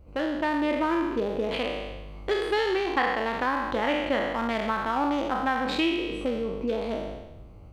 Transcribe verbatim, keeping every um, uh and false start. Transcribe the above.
Film का निर्माण किया गया है। इस फिल्म में हर कलाकार, डायरेक्टर और निर्माताओं ने अपना विशेष सहयोग दिया है।